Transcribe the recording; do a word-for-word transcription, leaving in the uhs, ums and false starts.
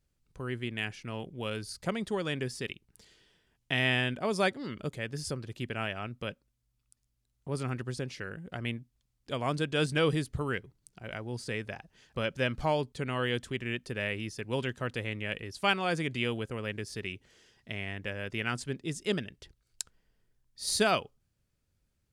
Peruvian national, was coming to Orlando City. And I was like, hmm, okay, this is something to keep an eye on, but I wasn't one hundred percent sure. I mean, Alonso does know his Peru. I, I will say that. But then Paul Tenorio tweeted it today. He said, Wilder Cartagena is finalizing a deal with Orlando City, and uh, the announcement is imminent. So,